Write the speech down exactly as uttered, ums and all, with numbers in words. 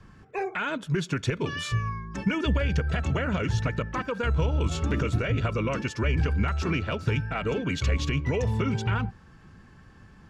And Mister Tibbles knew the way to Pet Warehouse like the back of their paws, because they have the largest range of naturally healthy and always tasty raw foods and